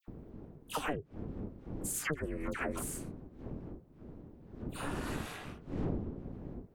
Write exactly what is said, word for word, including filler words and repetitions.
はい、すぐに向かいます。